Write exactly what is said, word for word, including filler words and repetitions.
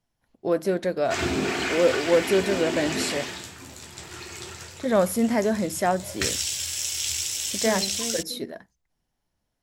我就这个，我我就这个本事，这种心态就很消极，是这样对，是所以不可取的。